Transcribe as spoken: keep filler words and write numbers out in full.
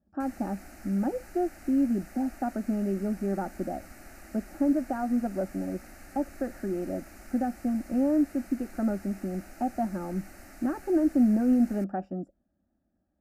podcast might just be the best opportunity you'll hear about today. With tens of thousands of listeners, expert creative, production, and strategic promotion teams at the helm, not to mention millions of impressions